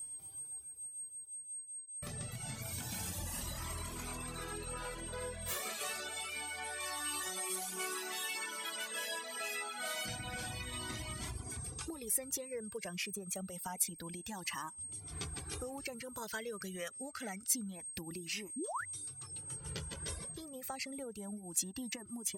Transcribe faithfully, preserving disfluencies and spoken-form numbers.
莫里森兼任部长事件将被发起独立调查。俄乌战争爆发六个月，乌克兰纪念独立日。印尼发生 六点五 级地震，目前